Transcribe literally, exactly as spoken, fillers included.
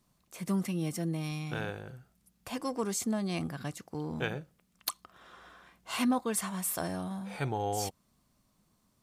제 동생이 예전에 네. 태국으로 신혼여행 가가지고 네. 해먹을 사왔어요. 해먹.